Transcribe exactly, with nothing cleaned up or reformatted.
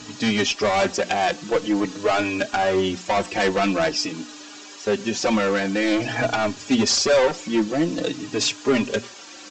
do your strides at what you would run a five K run race in. So just somewhere around there. Um, for yourself, you ran the sprint at